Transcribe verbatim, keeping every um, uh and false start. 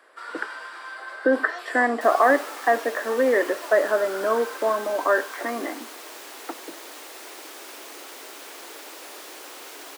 Fuchs turned to art as a career despite having no formal art training.